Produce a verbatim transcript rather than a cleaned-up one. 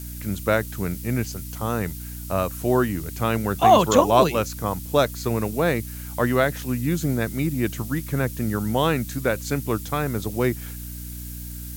back to an innocent time uh, for you, a time where things oh, were totally. a lot less complex. So in a way, are you actually using that media to reconnect in your mind to that simpler time as a way